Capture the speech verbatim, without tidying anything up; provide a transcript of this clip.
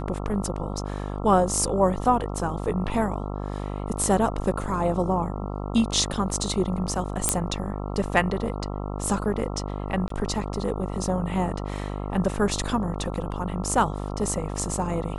of principles, was, or thought itself, in peril. It set up the cry of alarm, each constituting himself a center, defended it, succored it, and protected it with his own head, and the first comer took it upon himself to save society.